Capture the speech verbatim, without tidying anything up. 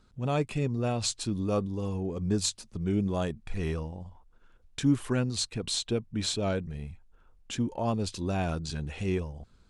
When I came last to Ludlow amidst the moonlight pale, two friends kept step beside me, two honest lads in hale.